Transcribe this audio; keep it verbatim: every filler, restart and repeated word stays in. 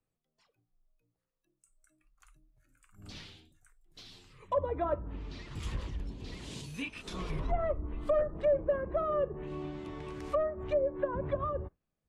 Oh my god! Victory! Yes! First game back on! First game back on!